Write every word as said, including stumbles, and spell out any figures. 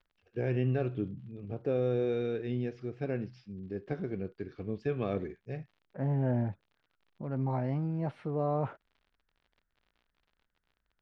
来年になると、また円安がさらに進んで高くなってる可能性もあるよね。ええ、俺、まあ、円安は、